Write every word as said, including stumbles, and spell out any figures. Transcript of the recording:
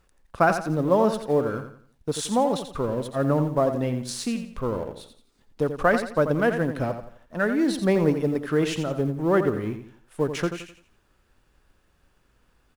Classed in the lowest order, the smallest pearls are known by the name seed pearls. They're priced by the measuring cup and are used mainly in the creation of embroidery for church